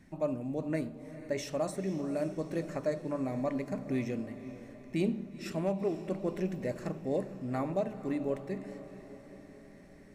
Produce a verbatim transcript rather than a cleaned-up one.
বা নম্বর নেই, তাই সরাসরি মূল্যায়নপত্রের খাতায় কোনো নাম্বার লেখার প্রয়োজন নেই। তিন, সমগ্র উত্তরপত্রটি দেখার পর নাম্বারের পরিবর্তে